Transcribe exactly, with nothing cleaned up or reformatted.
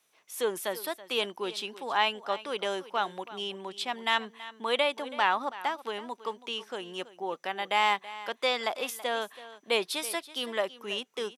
Xưởng sản xuất tiền của chính phủ Anh có tuổi đời khoảng một nghìn một trăm năm, mới đây thông báo hợp tác với một công ty khởi nghiệp của Canada có tên là Exter để chiết xuất kim loại quý từ